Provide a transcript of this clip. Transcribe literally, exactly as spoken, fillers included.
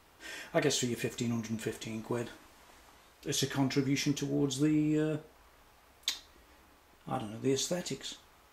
I guess for your fifteen hundred and fifteen quid, it's a contribution towards the, uh, I don't know, the aesthetics.